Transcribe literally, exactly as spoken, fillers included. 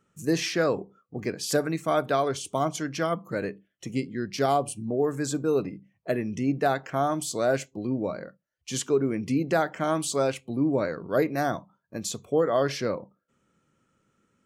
This show will get a seventy-five dollars sponsored job credit to get your jobs more visibility at Indeed.com slash Blue Wire. Just go to Indeed.com slash Blue Wire right now and support our show.